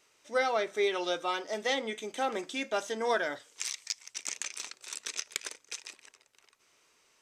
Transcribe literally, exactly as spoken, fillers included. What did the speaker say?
railway for you to live on, and then you can come and keep us in order.